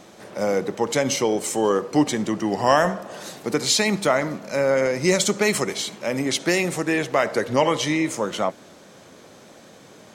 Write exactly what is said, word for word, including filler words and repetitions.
uh, the potential for Putin to do harm. But at the same time, uh, he has to pay for this. And he is paying for this by technology, for example.